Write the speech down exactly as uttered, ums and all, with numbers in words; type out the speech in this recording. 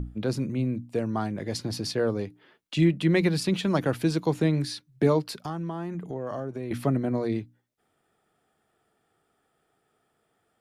It doesn't mean their mind, I guess, necessarily. Do you do you make a distinction? Like, are physical things built on mind, or are they fundamentally